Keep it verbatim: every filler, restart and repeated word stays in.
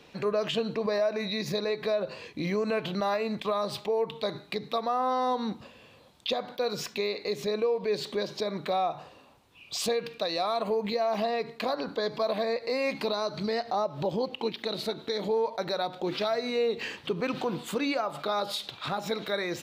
Introduction to biology से लेकर unit nine transport तक के तमाम चैप्टर्स के S L O based question का सेट तैयार हो गया है। कल पेपर है, एक रात में आप बहुत कुछ कर सकते हो। अगर आपको चाहिए तो बिल्कुल फ्री ऑफ कास्ट हासिल करें।